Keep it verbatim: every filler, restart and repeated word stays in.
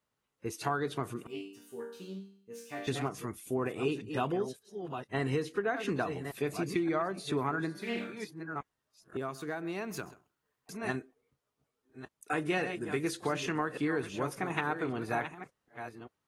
His targets went from eight to fourteen. His catches went from four to eight, doubled, and his production doubled, fifty-two yards to one hundred two yards. He also got in the end zone. And I get it. The biggest question mark here is what's going to happen when Zach